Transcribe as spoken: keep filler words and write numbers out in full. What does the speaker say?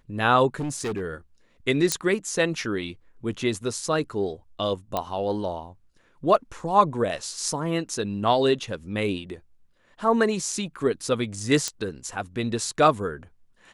Now consider, in this great century, which is the cycle of Baha'u'llah, what progress science and knowledge have made. How many secrets of existence have been discovered.